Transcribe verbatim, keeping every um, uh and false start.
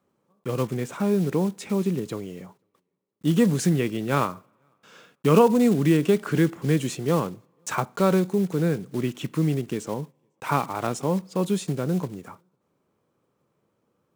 여러분의 사연으로 채워질 예정이에요. 이게 무슨 얘기냐? 여러분이 우리에게 글을 보내주시면 작가를 꿈꾸는 우리 기쁨이님께서 다 알아서 써주신다는 겁니다.